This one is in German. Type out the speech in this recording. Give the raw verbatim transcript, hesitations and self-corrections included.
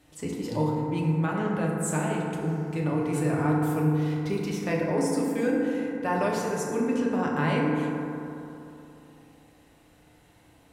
Tatsächlich auch wegen mangelnder Zeit, um genau diese Art von Tätigkeit auszuführen. Da leuchtet das unmittelbar ein.